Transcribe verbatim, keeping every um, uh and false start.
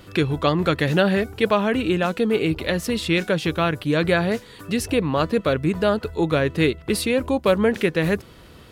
के हुकाम का कहना है कि पहाड़ी इलाके में एक ऐसे शेर का शिकार किया गया है जिसके माथे पर भी दांत उगाए थे। इस शेर को परमिट के तहत